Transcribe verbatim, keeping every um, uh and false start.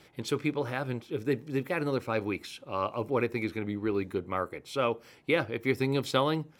And so people haven't, if they, they've got another five weeks uh, of what I think is going to be really good market. So yeah, if you're thinking of selling,